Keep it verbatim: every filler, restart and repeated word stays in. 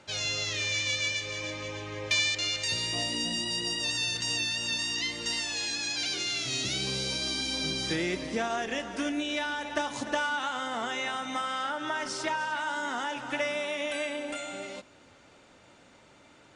تیار دنیا تخدایا ما مشال کړې